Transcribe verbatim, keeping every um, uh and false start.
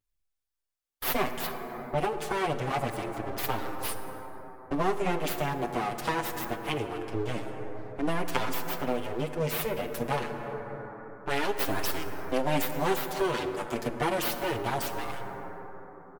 Six, we don't try to do everything for themselves. The more they understand that there are tasks that anyone can do, and there are tasks that are uniquely suited to them. By outsourcing, they waste less time that they could better spend elsewhere.